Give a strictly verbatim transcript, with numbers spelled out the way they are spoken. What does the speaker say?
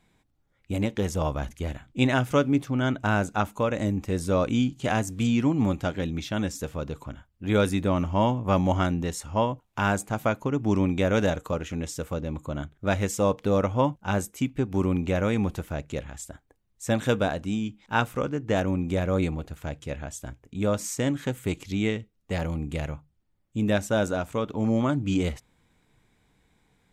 یعنی قضاوتگرن. این افراد میتونن از افکار انتزاعی که از بیرون منتقل میشن استفاده کنن. ریاضیدانها و مهندسها از تفکر برونگرا در کارشون استفاده میکنن و حسابدارها از تیپ برونگرای متفکر هستند. سنخ بعدی افراد درونگرای متفکر هستند یا سنخ فکری درونگرا. این دسته از افراد عموماً بی‌احساس